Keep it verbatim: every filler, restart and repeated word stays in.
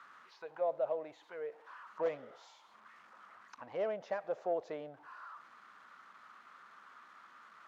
peace that God the Holy Spirit brings. And here in chapter fourteen,